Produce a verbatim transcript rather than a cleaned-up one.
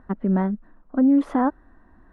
happy man on yourself.